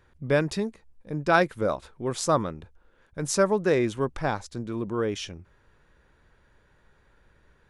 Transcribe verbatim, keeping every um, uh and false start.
Bentinck and Dykvelt were summoned, and several days were passed in deliberation.